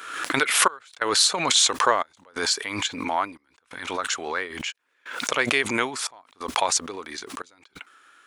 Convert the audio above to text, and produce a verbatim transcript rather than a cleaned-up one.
and at first I was so much surprised by this ancient monument of intellectual age that I gave no thought to the possibilities it presented.